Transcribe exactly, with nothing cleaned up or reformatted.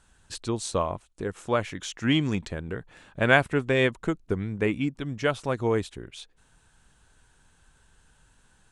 still soft, their flesh extremely tender, and after they have cooked them, they eat them just like oysters.